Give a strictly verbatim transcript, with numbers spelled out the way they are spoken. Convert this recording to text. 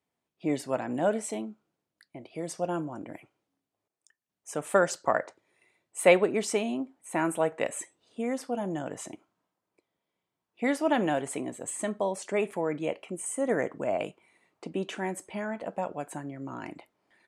Here's what I'm noticing, and here's what I'm wondering. So first part, say what you're seeing sounds like this. Here's what I'm noticing. Here's what I'm noticing is a simple, straightforward, yet considerate way to be transparent about what's on your mind.